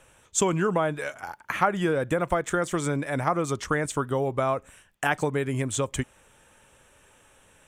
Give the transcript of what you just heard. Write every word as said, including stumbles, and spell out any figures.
So in your mind, how do you identify transfers, and, and how does a transfer go about acclimating himself to